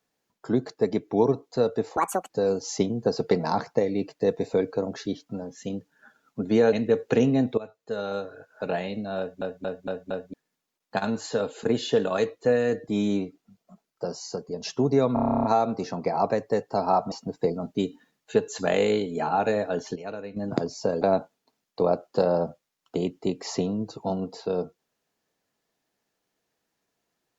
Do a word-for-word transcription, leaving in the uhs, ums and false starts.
Glück der Geburt äh, bevorzugt äh, sind, also benachteiligte Bevölkerungsschichten sind. Und wir, wir bringen dort äh, rein äh, ganz äh, frische Leute, die, das, die ein Studium haben, die schon gearbeitet haben und die für zwei Jahre als Lehrerinnen, als Lehrer dort äh, tätig sind und äh,